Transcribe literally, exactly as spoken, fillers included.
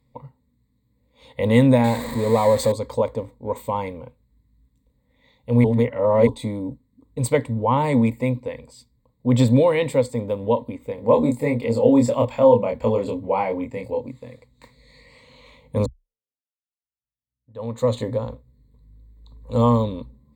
And in that, we allow ourselves a collective refinement. And we are able to inspect why we think things, which is more interesting than what we think. What we think is always upheld by pillars of why we think what we think. And don't trust your gut. Um,